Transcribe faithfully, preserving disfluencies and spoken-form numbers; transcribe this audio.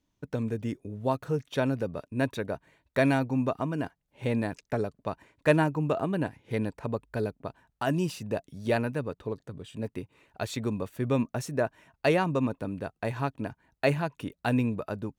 ꯃꯇꯝꯗꯗꯤ ꯋꯥꯈꯜ ꯆꯥꯟꯅꯗꯕ ꯅꯠꯇ꯭ꯔꯒ ꯀꯅꯥꯒꯨꯝꯕ ꯑꯃꯅ ꯍꯦꯟꯅ ꯇꯜꯂꯛꯄ ꯀꯅꯥꯒꯨꯝꯕ ꯑꯃꯅ ꯍꯦꯟꯅ ꯊꯕꯛ ꯀꯜꯂꯛꯄ ꯑꯅꯤꯁꯤꯗ ꯌꯥꯅꯗꯕ ꯊꯣꯛꯂꯛꯇꯕꯁꯨ ꯅꯠꯇꯦ꯫ ꯑꯁꯤꯒꯨꯝꯕ ꯐꯤꯚꯝ ꯑꯁꯤꯗ ꯑꯌꯥꯝꯕ ꯃꯇꯝꯗ ꯑꯩꯍꯥꯛꯅ ꯑꯩꯍꯥꯛꯀꯤ ꯑꯅꯤꯡꯕ ꯑꯗꯨ